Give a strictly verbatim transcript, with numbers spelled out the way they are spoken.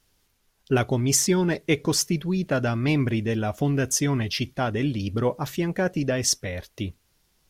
La commissione è costituita da membri della Fondazione Città del Libro affiancati da esperti.